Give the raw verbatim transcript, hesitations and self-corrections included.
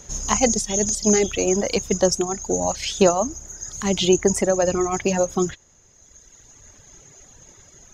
I had decided this in my brain that if it does not go off here, I'd reconsider whether or not we have a function.